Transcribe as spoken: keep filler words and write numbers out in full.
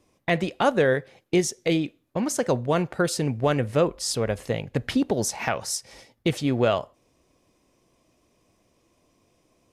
And the other is a almost like a one person, one vote sort of thing, the people's house, if you will.